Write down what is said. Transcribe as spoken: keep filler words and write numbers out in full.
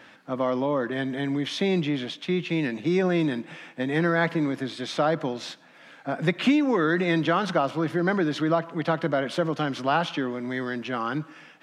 of our Lord. And, and we've seen Jesus teaching and healing and, and interacting with his disciples. Uh, the key word in John's gospel, if you remember this, we, locked, we talked about it several times last year when we were in John.